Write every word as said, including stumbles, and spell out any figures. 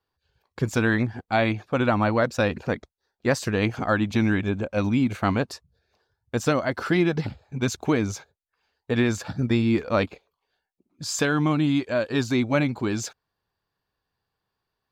considering I put it on my website like yesterday, already generated a lead from it. And so I created this quiz. It is the like ceremony uh, is a wedding quiz.